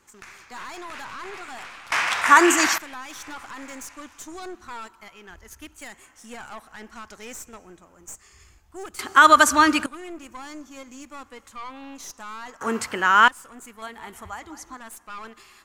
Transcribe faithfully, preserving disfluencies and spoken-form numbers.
Der eine oder andere kann sich vielleicht noch an den Skulpturenpark erinnern. Es gibt ja hier auch ein paar Dresdner unter uns. Gut, aber was wollen die Grünen? Die wollen hier lieber Beton, Stahl und Glas und sie wollen einen Verwaltungspalast bauen,